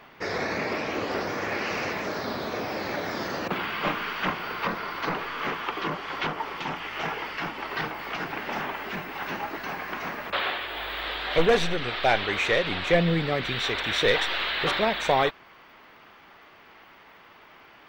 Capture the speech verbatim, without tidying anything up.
A resident of Banbury Shed in January nineteen sixty-six was Black Five.